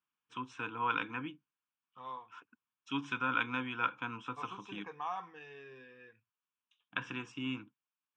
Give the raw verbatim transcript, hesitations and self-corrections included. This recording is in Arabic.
سوتس اللي هو الأجنبي. اه سوتس ده الأجنبي، لأ كان اه مسلسل سوتس اللي خطير. كان معاه م... آسر ياسين.